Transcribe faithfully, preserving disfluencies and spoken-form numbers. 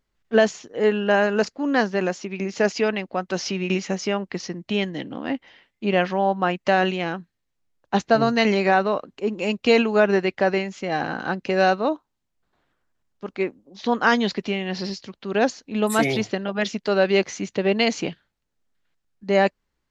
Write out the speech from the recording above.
las, eh, la- las cunas de la civilización en cuanto a civilización que se entiende, ¿no? ¿Eh? Ir a Roma, Italia, ¿hasta Mm. dónde han llegado? ¿En, en qué lugar de decadencia han quedado? Porque son años que tienen esas estructuras y lo más Sí, triste, no ver si todavía existe Venecia. De